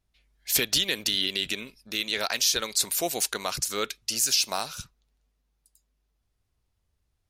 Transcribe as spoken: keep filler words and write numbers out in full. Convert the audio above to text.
Verdienen diejenigen, denen ihre Einstellung zum Vorwurf gemacht wird, diese Schmach?